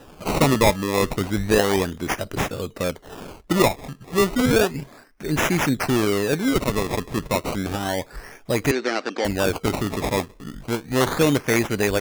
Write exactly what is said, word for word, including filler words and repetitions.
Find about more towards the very end of this episode, but, but yeah, the, in season two, I do talk about some two thoughts and how, like, things that happen in life, this is just like, we're still in the phase where they, like,